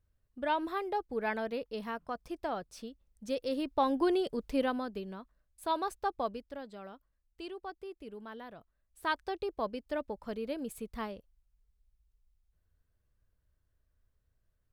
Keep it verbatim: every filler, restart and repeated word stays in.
ବ୍ରହ୍ମାଣ୍ଡ ପୁରାଣରେ ଏହା କଥିତ ଅଛି ଯେ ଏହି ପଙ୍ଗୁନି ଉଥିରମ ଦିନ ସମସ୍ତ ପବିତ୍ର ଜଳ ତିରୁପତି ତିରୁମାଲାର ସାତଟି ପବିତ୍ର ପୋଖରୀରେ ମିଶିଥାଏ ।